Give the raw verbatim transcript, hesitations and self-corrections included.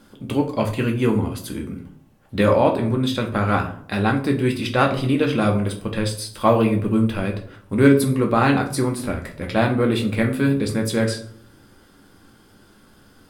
Druck auf die Regierung auszuüben. Der Ort im Bundesstaat Pará erlangte durch die staatliche Niederschlagung des Protests traurige Berühmtheit und wurde zum globalen Aktionstag der kleinbürgerlichen Kämpfe des Netzwerks